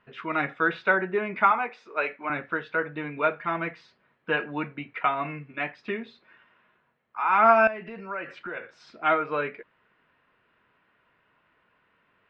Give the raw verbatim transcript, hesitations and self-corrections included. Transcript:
When I first started doing comics, like when I first started doing webcomics that would become Nextus, I didn't write scripts. I was like,